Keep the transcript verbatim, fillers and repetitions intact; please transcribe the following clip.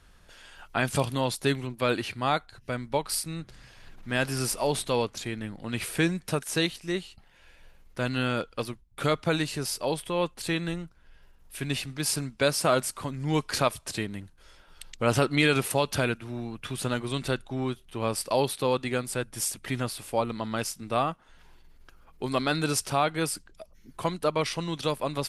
Einfach nur aus dem Grund, weil ich mag beim Boxen mehr dieses Ausdauertraining. Und ich finde tatsächlich deine, also körperliches Ausdauertraining finde ich ein bisschen besser als kon- nur Krafttraining. Weil das hat mehrere Vorteile. Du tust deiner Gesundheit gut, du hast Ausdauer die ganze Zeit, Disziplin hast du vor allem am meisten da. Und am Ende des Tages kommt aber schon nur drauf an, was